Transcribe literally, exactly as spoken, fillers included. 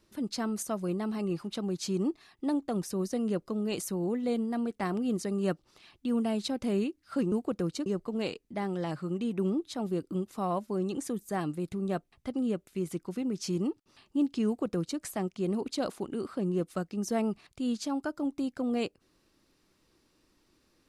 phần trăm so với năm hai nghìn không trăm mười chín, nâng tổng số doanh nghiệp công nghệ số lên năm mươi tám nghìn doanh nghiệp. Điều này cho thấy khởi nguồn của tổ chức nghiệp công nghệ đang là hướng đi đúng trong việc ứng phó với những sụt giảm về thu nhập, thất nghiệp vì dịch covid mười chín. Nghiên cứu của tổ chức sáng kiến hỗ trợ phụ nữ khởi nghiệp và kinh doanh thì trong các công ty công nghệ,